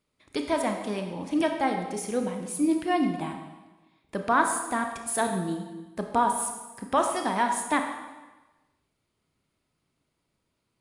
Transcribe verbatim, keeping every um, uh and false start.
뜻하지 않게 뭐 생겼다 이런 뜻으로 많이 쓰는 표현입니다. The bus stopped suddenly. The bus, 그 버스가요, stop.